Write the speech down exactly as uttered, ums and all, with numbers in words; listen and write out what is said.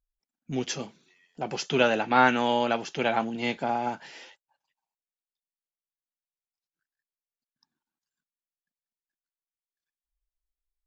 mucho. La postura de la mano, la postura de la muñeca.